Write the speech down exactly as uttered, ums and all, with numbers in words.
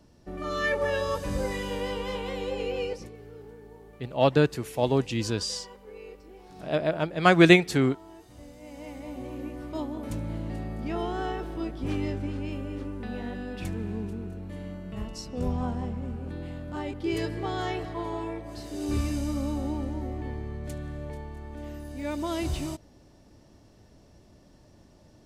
I will praise you. In order to follow Jesus, am, am I willing to You're forgiving and true. That's why I give my heart to you. You're my joy.